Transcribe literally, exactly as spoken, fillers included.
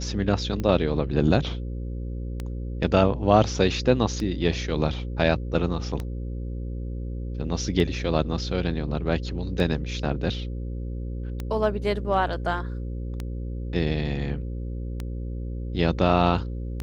simülasyonda arıyor olabilirler. Ya da varsa işte nasıl yaşıyorlar? Hayatları nasıl? İşte nasıl gelişiyorlar? Nasıl öğreniyorlar? Belki bunu denemişlerdir. Olabilir bu arada. Ee, ya da